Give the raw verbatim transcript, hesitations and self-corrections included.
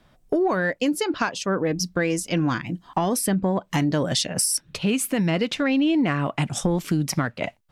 Or Instant Pot short ribs braised in wine. All simple and delicious. Taste the Mediterranean now at Whole Foods Market.